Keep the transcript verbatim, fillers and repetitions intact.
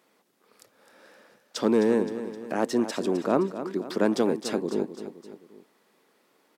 저는 낮은 자존감 그리고 불안정 애착으로